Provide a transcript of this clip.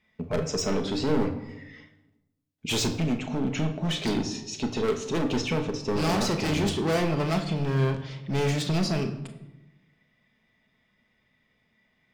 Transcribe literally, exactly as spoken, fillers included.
Voilà, ça c'est un autre souci, mais je sais plus du coup, du coup ce qui, ce qui était, c'était une question en fait. C'était non, c'était juste, ouais, une remarque, une, mais justement ça me...